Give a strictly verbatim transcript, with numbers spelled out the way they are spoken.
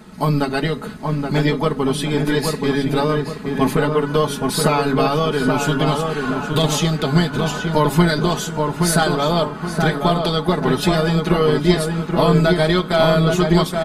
Onda Carioca, Onda medio cuerpo lo sigue tres, el entrador, por fuera por dos, Salvador en los últimos doscientos metros, por fuera el dos, Salvador, tres cuartos de cuerpo, lo sigue adentro el diez, Onda Carioca en los últimos